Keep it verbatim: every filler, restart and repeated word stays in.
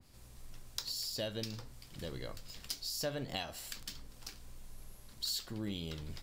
seven, there we go. seven F screen